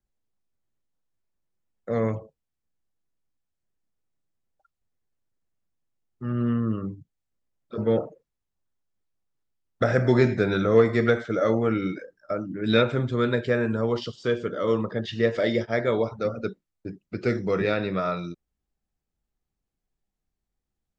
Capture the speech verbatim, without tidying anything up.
اه. امم. طب بحبه جدا، اللي هو يجيب لك في الاول، اللي انا فهمته منك يعني ان هو الشخصيه في الاول ما كانش ليها في اي حاجه، وواحده واحده بت- بتكبر يعني مع ال...